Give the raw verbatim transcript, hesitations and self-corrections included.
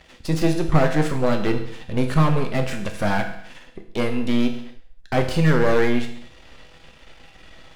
Since his departure from London, and he calmly entered the fact in the itinerary